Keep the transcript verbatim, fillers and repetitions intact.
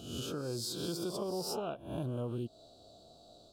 Sure is just a total slut, and nobody